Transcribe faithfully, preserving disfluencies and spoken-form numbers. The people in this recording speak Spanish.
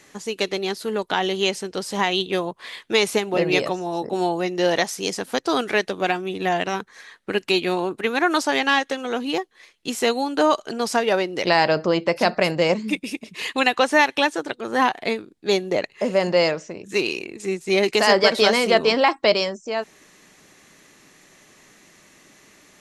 así que tenían sus locales y eso, entonces ahí yo me desenvolvía Vendías, como, sí. como vendedora, así, eso fue todo un reto para mí, la verdad, porque yo primero no sabía nada de tecnología y segundo no sabía vender. Claro, tuviste que aprender, Una cosa es dar clase, otra cosa es eh, vender. es vender, sí. Sí, sí, sí, hay O que sea, ser ya tienes, ya persuasivo. tienes la experiencia